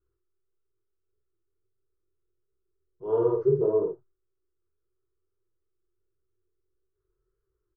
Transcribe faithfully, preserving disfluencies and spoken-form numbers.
아, 그렇구나.